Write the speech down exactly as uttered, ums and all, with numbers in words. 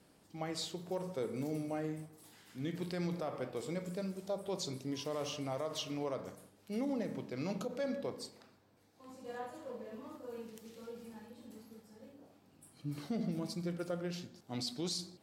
mai suportă, nu mai... Nu-i putem muta pe toți. Nu ne putem muta toți în Timișoara și în Arad și în Oradea. Nu ne putem, nu încăpem toți. Considerați o problemă că investitorii din aici în restul țării? Nu, m-ați interpretat greșit. Am spus